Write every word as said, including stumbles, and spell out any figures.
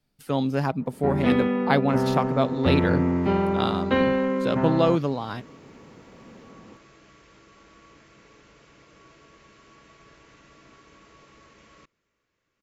films that happened beforehand that I wanted to talk about later. Um, so Below the Line.